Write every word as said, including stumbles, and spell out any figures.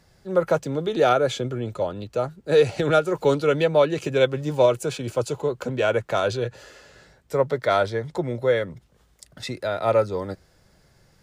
Il mercato immobiliare è sempre un'incognita, e un altro conto, la mia moglie chiederebbe il divorzio se gli faccio cambiare case, troppe case. Comunque sì, ha ragione.